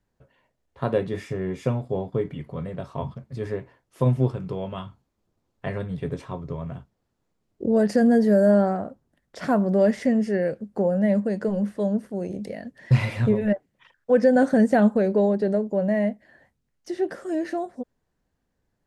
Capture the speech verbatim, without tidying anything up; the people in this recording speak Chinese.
他的就是生活会比国内的好很，就是丰富很多吗？还是说你觉得差不多呢？我真的觉得差不多，甚至国内会更丰富一点，因为我真的很想回国。我觉得国内就是课余生活。